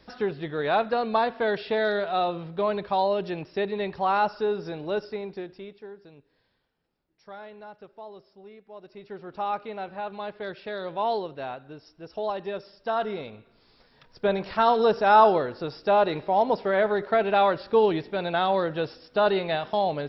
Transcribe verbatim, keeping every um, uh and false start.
Master's degree. I've done my fair share of going to college and sitting in classes and listening to teachers and trying not to fall asleep while the teachers were talking. I've had my fair share of all of that. This, this whole idea of studying, spending countless hours of studying. For almost for every credit hour at school, you spend an hour just studying at home. And